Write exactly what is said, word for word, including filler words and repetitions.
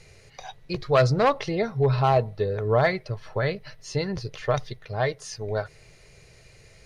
It was not clear who had the right of way since the traffic lights were